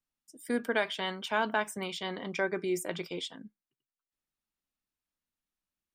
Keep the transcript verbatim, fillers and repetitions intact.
food production, child vaccination, and drug abuse education.